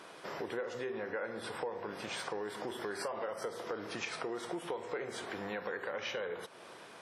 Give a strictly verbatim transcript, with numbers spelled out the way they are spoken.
утверждение границы форм политического искусства и сам процесс политического искусства, он в принципе не прекращается.